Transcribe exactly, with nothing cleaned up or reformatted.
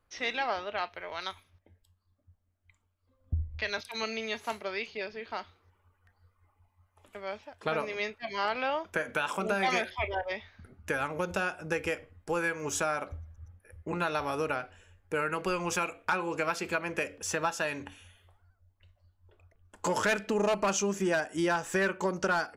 Sí, lavadora, pero bueno. Que no somos niños tan prodigios, hija. ¿Qué pasa? Claro. Rendimiento malo. ¿Te, te das cuenta de que... Mejoraré. ¿Te dan cuenta de que pueden usar una lavadora, pero no pueden usar algo que básicamente se basa en coger tu ropa sucia y hacer contra